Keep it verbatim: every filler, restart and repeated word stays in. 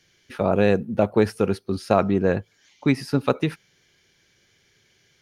fare da questo responsabile. Qui si sono fatti